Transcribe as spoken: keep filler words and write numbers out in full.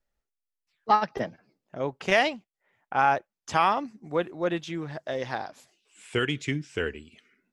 Locked in. Okay. Uh, Tom, what, what did you ha- have? thirty-two thirty.